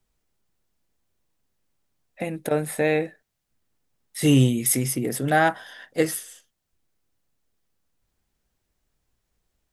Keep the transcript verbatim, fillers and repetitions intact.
Entonces, sí, sí, sí, es una, es,